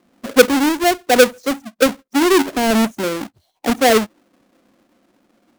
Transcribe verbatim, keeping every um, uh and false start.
hippie music, but it's just, it really calms me. And so I